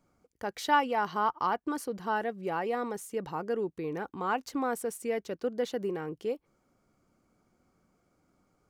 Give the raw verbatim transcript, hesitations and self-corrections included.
कक्षायाः आत्मसुधार व्यायामस्य भागरूपेण मार्च् मासस्य चतुर्दश दिनाङ्के